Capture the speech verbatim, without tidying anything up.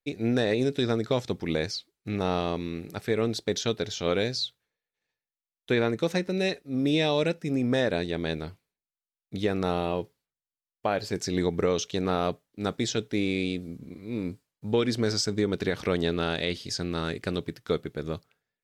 Ναι, είναι το ιδανικό αυτό που λες. Να αφιερώνεις περισσότερες ώρες. Το ιδανικό θα ήταν μία ώρα την ημέρα για μένα. Για να πάρεις έτσι λίγο μπρος και να, να πεις ότι μ, μπορείς μέσα σε δύο με τρία χρόνια να έχεις ένα ικανοποιητικό επίπεδο.